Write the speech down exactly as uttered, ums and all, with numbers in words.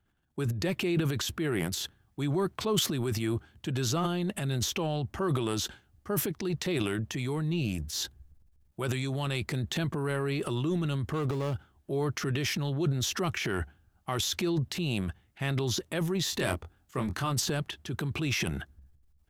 With decade of experience, we work closely with you to design and install pergolas perfectly tailored to your needs. Whether you want a contemporary aluminum pergola or traditional wooden structure, our skilled team handles every step from concept to completion.